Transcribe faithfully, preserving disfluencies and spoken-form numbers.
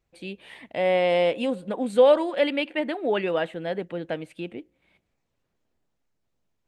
É, e o, o Zoro, ele meio que perdeu um olho, eu acho, né? Depois do time skip.